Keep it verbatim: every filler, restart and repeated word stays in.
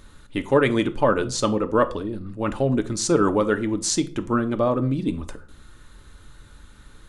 He accordingly departed somewhat abruptly and went home to consider whether he would seek to bring about a meeting with her.